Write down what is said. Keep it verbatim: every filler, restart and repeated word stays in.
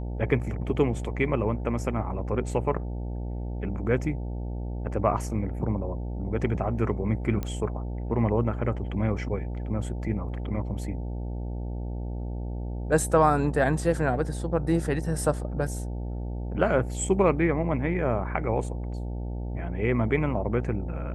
لكن في الخطوط المستقيمه لو انت مثلا على طريق سفر، البوجاتي هتبقى احسن من الفورمولا واحد. البوجاتي بتعدي أربعمية كيلو في السرعه، الفورمولا واحد اخرها تلتمية وشويه، تلتمية وستين او تلتمية وخمسين. بس طبعا انت يعني شايف ان عربيات السوبر دي فايدتها السفر بس؟ لا، السوبر دي عموما هي حاجه وسط، يعني هي ما بين العربيات